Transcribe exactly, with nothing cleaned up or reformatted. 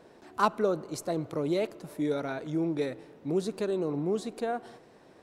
Upload ist ein Projekt für junge Musikerinnen und Musiker.